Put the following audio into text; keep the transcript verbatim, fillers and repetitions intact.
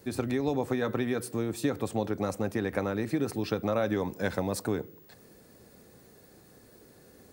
Сергей Лобов, и я приветствую всех, кто смотрит нас на телеканале «Эфир» и слушает на радио «Эхо Москвы».